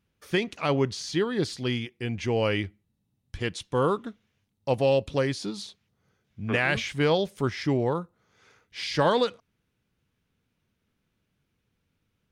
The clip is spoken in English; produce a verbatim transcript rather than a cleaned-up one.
think I would seriously enjoy Pittsburgh, of all places, mm-hmm. Nashville for sure, Charlotte.